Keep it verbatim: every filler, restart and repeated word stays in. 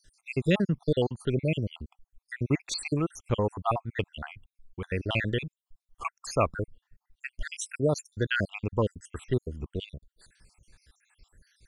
They then pulled for the mainland and reached Sailor's Cove about midnight, where they landed, got supper, and passed the rest of the night on the boats for fear of the blow.